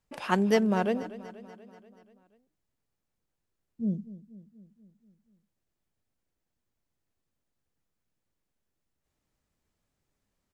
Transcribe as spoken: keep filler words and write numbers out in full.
반대말은 음.